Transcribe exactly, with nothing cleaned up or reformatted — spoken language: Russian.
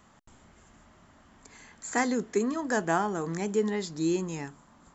салют ты не угадала у меня день рождения